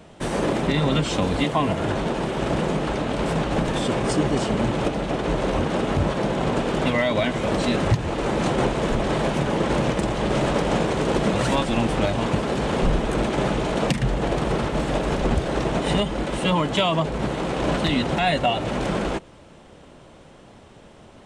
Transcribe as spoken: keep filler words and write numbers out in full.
因为我的手机放哪儿？手机不行，一会儿要玩手机了。包子弄出来哈。行，睡会儿觉吧，这雨太大了。